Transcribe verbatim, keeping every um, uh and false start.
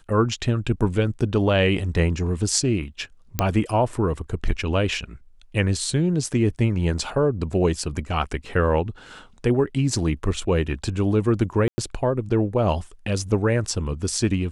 urged him to prevent the delay and danger of a siege by the offer of a capitulation, and as soon as the Athenians heard the voice of the Gothic herald, they were easily persuaded to deliver the greatest part of their wealth as the ransom of the city of